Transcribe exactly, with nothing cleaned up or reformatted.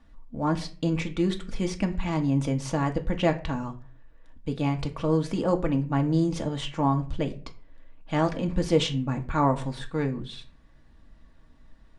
once introduced with his companions inside the projectile, began to close the opening by means of a strong plate, held in position by powerful screws.